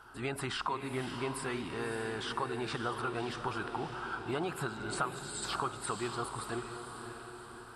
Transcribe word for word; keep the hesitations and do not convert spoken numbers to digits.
Więcej szkody, więcej e, szkody niesie dla zdrowia niż pożytku. Ja nie chcę sam szkodzić sobie, w związku z tym